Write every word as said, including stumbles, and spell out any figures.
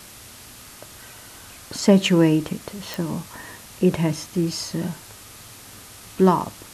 saturated, so it has this uh, blob